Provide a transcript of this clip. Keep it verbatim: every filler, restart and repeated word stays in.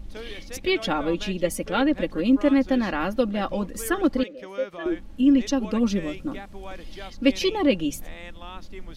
spriječavajući ih da se klade preko interneta na razdoblja od samo tri mjeseca ili čak doživotno. Većina registra